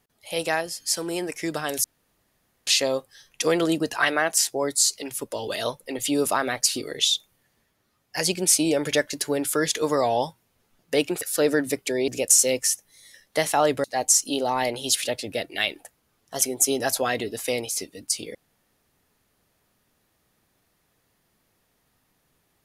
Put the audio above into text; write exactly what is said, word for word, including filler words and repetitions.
Hey guys, so me and the crew behind the show joined a league with IMATS Sports and Football Whale and a few of IMAX viewers. As you can see, I'm projected to win first overall, Bacon Flavored Victory to get sixth, Death Valley Bird, that's Eli, and he's projected to get ninth. As you can see, that's why I do the fantasy vids here.